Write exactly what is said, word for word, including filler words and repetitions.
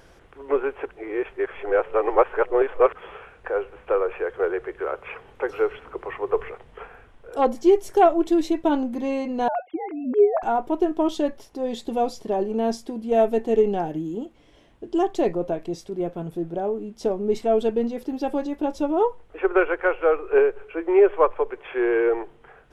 W muzyce jest nie wsi miasta, no maskach, no jest, no, każdy stara się jak najlepiej grać. Także wszystko poszło dobrze. Od dziecka uczył się pan gry na... a potem poszedł to już tu w Australii na studia weterynarii. Dlaczego takie studia pan wybrał i co, myślał, że będzie w tym zawodzie pracował? Mi się wydaje, że każda, że nie jest łatwo być